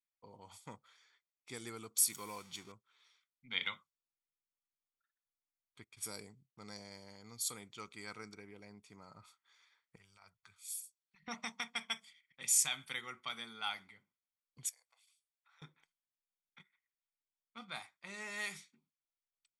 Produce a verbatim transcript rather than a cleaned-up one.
o che a livello psicologico, Vero. perché sai, non è non sono i giochi a rendere violenti, ma è il lag. È sempre colpa del lag. Sì. Vabbè, eh,